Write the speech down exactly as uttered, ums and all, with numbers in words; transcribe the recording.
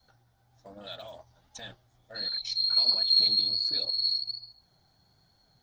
For not at all. ten. Very nice. How much pain do you feel?